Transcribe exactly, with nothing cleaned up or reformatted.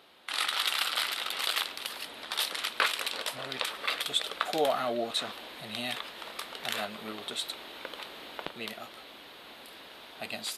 we just pour our water in here, and then we will just lean it up against